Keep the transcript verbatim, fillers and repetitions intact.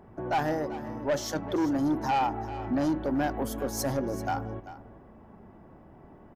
पता है वह शत्रु नहीं था, नहीं तो मैं उसको सह लेता।